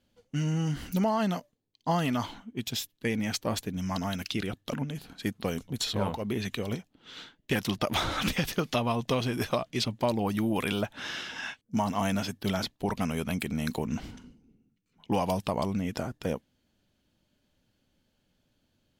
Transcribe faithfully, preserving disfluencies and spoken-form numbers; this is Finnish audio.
Mm, no mä oon aina, aina itse asiassa teiniästä asti, niin mä oon aina kirjoittanut niitä. Siitä toi itse asiassa O K-biisikin oli tietyllä tavalla, tietyllä tavalla tosi iso paluu juurille. Mä oon aina sitten yleensä purkanut jotenkin niin kuin luovalla tavalla niitä, että